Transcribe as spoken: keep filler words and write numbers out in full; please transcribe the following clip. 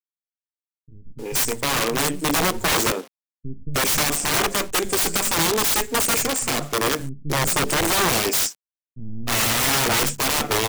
É, sem palavras. Mas me diga uma coisa. Fechou a fábrica, pelo que você está falando, eu sei que não fechou a fábrica, né? Não foi todos a mais. Ah, mas parabéns.